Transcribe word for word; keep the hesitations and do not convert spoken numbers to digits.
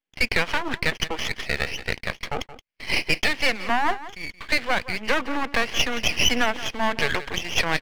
c'est que Raoul Castro succède à Fidel Castro. Et deuxièmement, il prévoit une augmentation du financement de l'opposition